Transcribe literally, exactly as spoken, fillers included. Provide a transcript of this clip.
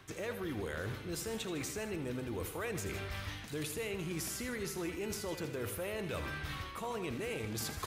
everywhere, essentially sending them into a frenzy. They're saying he's seriously insulted their fandom, calling him names,